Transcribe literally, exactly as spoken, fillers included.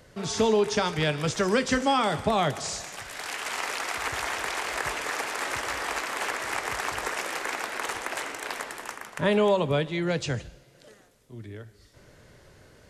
Solo champion, Mister Richard Mark Parks. I know all about you, Richard. Oh dear.